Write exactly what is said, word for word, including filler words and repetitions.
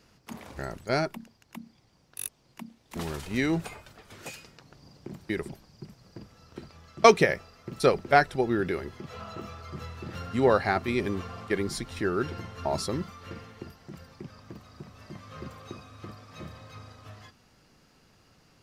Grab that. More of you. Beautiful. Okay, so back to what we were doing. You are happy and getting secured. Awesome.